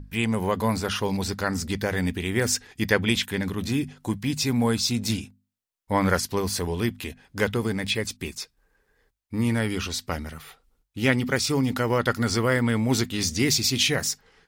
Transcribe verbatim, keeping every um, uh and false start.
Прямо в вагон зашел музыкант с гитарой наперевес и табличкой на груди «Купите мой си ди». Он расплылся в улыбке, готовый начать петь. Ненавижу спамеров. Я не просил никого о так называемой музыке здесь и сейчас.